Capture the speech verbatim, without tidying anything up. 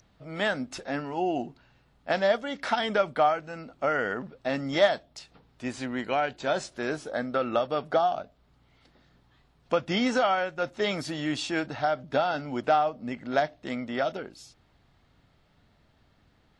mint and rue and every kind of garden herb, and yet disregard justice and the love of God. But these are the things you should have done without neglecting the others.